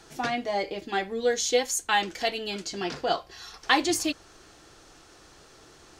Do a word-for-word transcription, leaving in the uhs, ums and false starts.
Find that if my ruler shifts, I'm cutting into my quilt. I just take